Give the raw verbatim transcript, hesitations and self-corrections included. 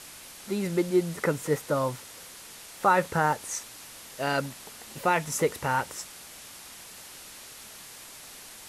these minions consist of five parts, um, five to six parts.